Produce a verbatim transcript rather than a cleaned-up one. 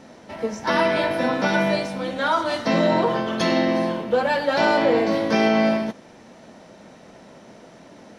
Cause I can't feel my face when I'm with you, but I love it.